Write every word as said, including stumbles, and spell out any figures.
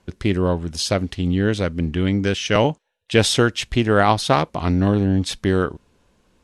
with Peter over the seventeen years I've been doing this show. Just search Peter Alsop on Northern Spirit.